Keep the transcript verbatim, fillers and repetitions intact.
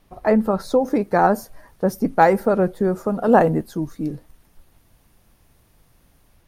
einfach so viel Gas, dass die Beifahrertür von alleine zufiel.